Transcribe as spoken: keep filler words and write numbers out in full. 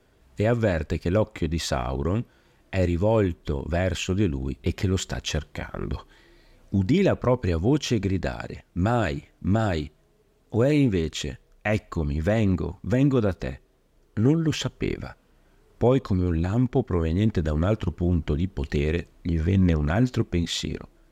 e avverte che l'occhio di Sauron è rivolto verso di lui e che lo sta cercando. Udì la propria voce gridare: mai, mai. Oe invece: eccomi, vengo, vengo da te. Non lo sapeva. Poi, come un lampo proveniente da un altro punto di potere, gli venne un altro pensiero.